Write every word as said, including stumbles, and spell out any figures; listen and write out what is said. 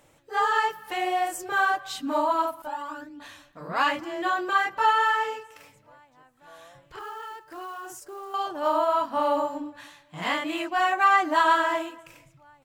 Life is much more fun riding on my bike. Park or school or home, anywhere I like.